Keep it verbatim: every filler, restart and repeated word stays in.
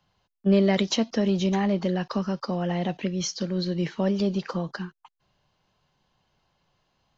Nella ricetta originale della Coca-Cola era previsto l'uso di foglie di coca.